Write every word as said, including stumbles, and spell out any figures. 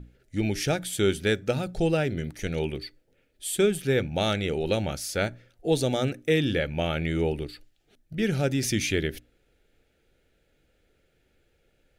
Yumuşak sözle daha kolay mümkün olur. Sözle mani olamazsa, o zaman elle mani olur. Bir hadis-i şerif.